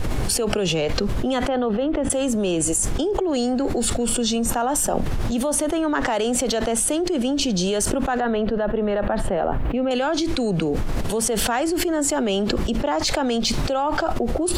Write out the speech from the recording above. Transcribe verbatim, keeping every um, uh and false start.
o seu projeto em até noventa e seis meses, incluindo os custos de instalação. E você tem uma carência de até cento e vinte dias para o pagamento da primeira parcela. E o melhor de tudo, você faz o financiamento e praticamente troca o custo